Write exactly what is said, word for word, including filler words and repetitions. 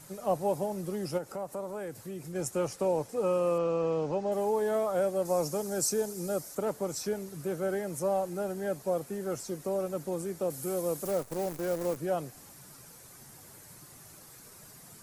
Apo thonë ndryshe katërdhjetë pikë njëzet e shtatë. V M R O-ja edhe vazhdon me qenë në tre përqind diferenca nërmjet partive shqiptare në pozitat dy dhe tre, Fronti Evropian.